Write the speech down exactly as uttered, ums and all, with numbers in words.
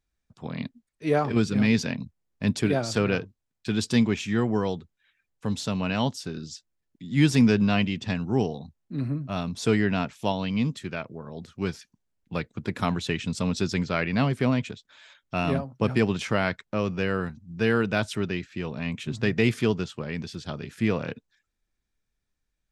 point. Yeah. It was yeah. amazing. And to, yeah. so to, to distinguish your world from someone else's using the ninety ten rule. Mm-hmm. Um, so you're not falling into that world with like with the conversation, someone says anxiety. Now I feel anxious. Um, yeah, but yeah. be able to track, oh, they're they're that's where they feel anxious. Mm-hmm. They they feel this way, and this is how they feel it.